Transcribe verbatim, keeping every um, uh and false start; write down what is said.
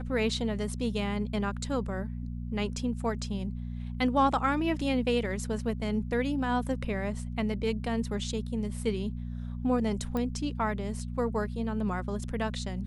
Preparation of this began in October nineteen fourteen, and while the army of the invaders was within thirty miles of Paris and the big guns were shaking the city, more than twenty artists were working on the marvelous production.